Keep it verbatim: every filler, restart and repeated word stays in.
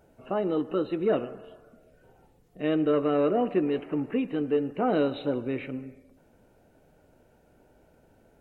final perseverance and of our ultimate, complete and entire salvation